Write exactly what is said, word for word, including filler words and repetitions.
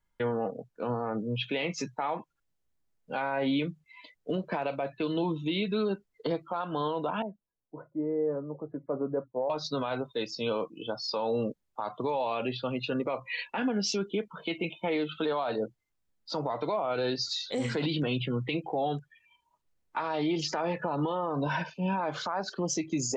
um, um, uns clientes e tal. Aí um cara bateu no vidro reclamando, ai, porque eu não consigo fazer o depósito e tudo mais. Eu falei, senhor, já são quatro horas, estão retirando igual. Ah, mas não sei o quê, porque tem que cair. Eu falei, olha, são quatro horas, infelizmente, não tem como. Aí ele estava reclamando, ah, faz o que você quiser,